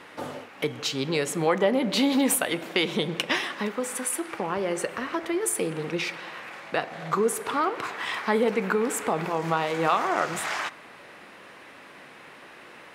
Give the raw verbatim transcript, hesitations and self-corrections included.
a genius, more than a genius, I think. I was so surprised. How do you say in English? Uh, goosebump? I had a goosebump on my arms.